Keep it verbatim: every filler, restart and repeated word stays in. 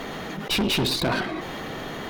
Chichester.